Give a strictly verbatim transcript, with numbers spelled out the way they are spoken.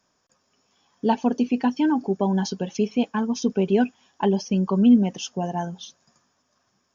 La fortificación ocupa una superficie algo superior a los cinco mil metros cuadrados.